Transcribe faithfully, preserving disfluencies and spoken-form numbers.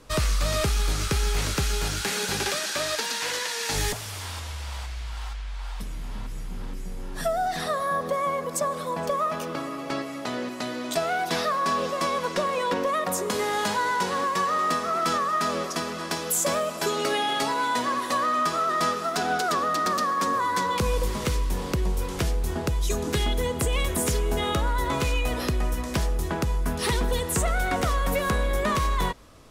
Don't hold back. Get high and I'll buy your back tonight. Take a ride. You better dance tonight. Have the time of your life.